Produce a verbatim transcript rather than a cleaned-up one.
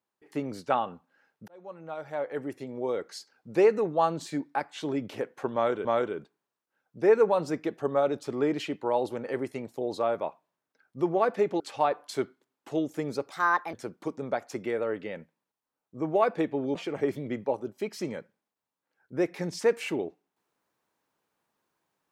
things done. They want to know how everything works. They're the ones who actually get promoted. promoted. They're the ones that get promoted to leadership roles when everything falls over. The why people type to pull things apart and to put them back together again. The why people will, should I even be bothered fixing it? They're conceptual.